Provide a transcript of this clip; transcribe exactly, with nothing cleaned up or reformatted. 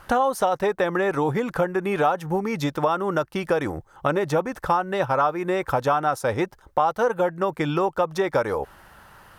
મરાઠાઓ સાથે તેમણે રોહિલખંડની રાજભૂમિ જીતવાનું નક્કી કર્યું અને ઝબિત ખાનને હરાવીને ખજાના સહિત પાથરગઢનો કિલ્લો કબજે કર્યો.